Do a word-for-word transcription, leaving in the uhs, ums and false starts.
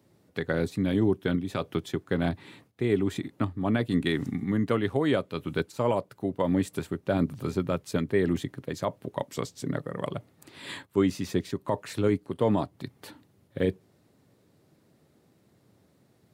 ja sinna juurde on lisatud siukene teelusi, noh, ma nägingi, mind oli hoiatatud, et salat Kuuba mõistes võib tähendada seda, et see on teelusika täis hapukapsast sinna kõrvale. Või siis, eks ju, kaks lõiku tomatit. Et